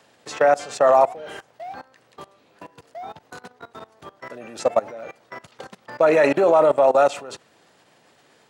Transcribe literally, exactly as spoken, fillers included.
strats to start off with. Then you do stuff like that. But yeah, you do a lot of uh, less risk